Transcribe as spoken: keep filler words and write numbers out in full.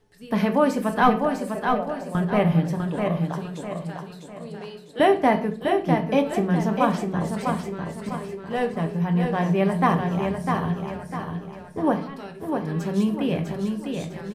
että he voisivat auttaa oman perheensä tulosta. Löytääkö löytääkö etsimänsä vastauksen? Löytääkö hän jotain vielä tärkeää? Lue, luetansa niin tietä, niin tietä.